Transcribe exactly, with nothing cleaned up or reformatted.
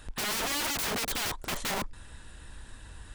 And I really want to talk, so